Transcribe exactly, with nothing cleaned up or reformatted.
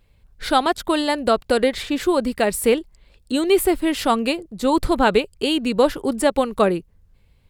সমাজকল্যাণ দপ্তরের শিশু অধিকার সেল ইউনিসেফের সঙ্গে যৌথভাবে এই দিবস উদযাপন করে।